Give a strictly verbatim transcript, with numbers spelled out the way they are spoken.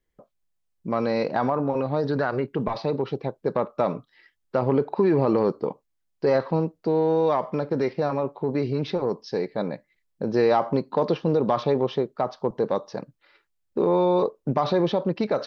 মানে আমার মনে হয় যদি আমি একটু বাসায় বসে থাকতে পারতাম তাহলে খুবই ভালো হতো। তো এখন তো আপনাকে দেখে আমার খুবই হিংসা হচ্ছে এখানে, যে আপনি কত সুন্দর বাসায় বসে কাজ করতে পাচ্ছেন। তো বাসায় বসে আপনি কি কাজ